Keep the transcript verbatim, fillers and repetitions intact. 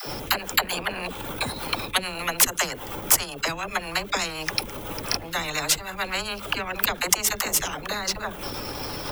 อันอันนี้มันมันมันสเตจสี่แปลว่ามันไม่ไปไหนแล้วใช่ไหมมันไม่ย้อนกลับไปที่สเตจสามได้ใช่ไหม